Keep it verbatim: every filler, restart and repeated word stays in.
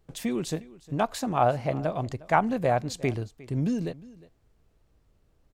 fortvivlelse nok så meget handler om det gamle verdensbillede, det middelalderlige.